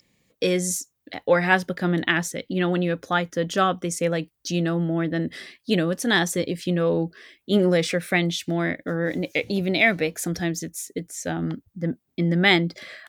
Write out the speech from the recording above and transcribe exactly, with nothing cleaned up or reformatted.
is or has become an asset. You know, when you apply to a job, they say like, do you know more than, you know, it's an asset if you know English or French more, or even Arabic. Sometimes it's it's um the in demand.